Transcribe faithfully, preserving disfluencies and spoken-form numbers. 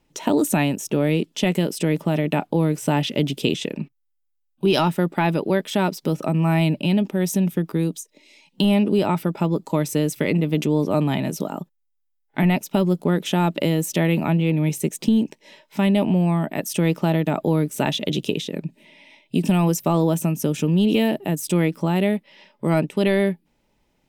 tell a science story, check out storyclutter.org slash education. We offer private workshops both online and in person for groups, and we offer public courses for individuals online as well. Our next public workshop is starting on January sixteenth. Find out more at storyclutter.org slash education. You can always follow us on social media at Story Collider. We're on Twitter,